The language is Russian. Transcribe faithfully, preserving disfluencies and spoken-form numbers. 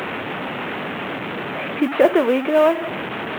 И что ты выиграла?